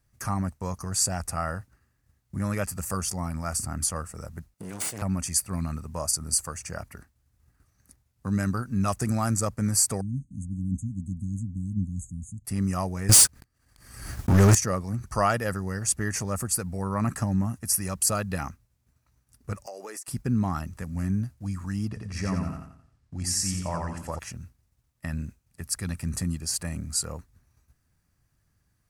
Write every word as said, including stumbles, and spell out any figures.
comic book or satire. We only got to the first line last time. Sorry for that. But you'll see how much he's thrown under the bus in this first chapter. Remember, nothing lines up in this story. Team Yahweh is really struggling. Pride everywhere. Spiritual efforts that border on a coma. It's the upside down. But always keep in mind that when we read Jonah, we see our reflection. And it's going to continue to sting. So